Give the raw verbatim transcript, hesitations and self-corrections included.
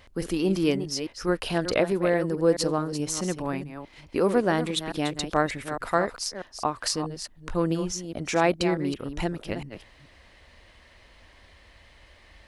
With the Indians, who were camped everywhere in the woods along the Assiniboine, the overlanders began to barter for carts, oxen, ponies, and dried deer meat or pemmican.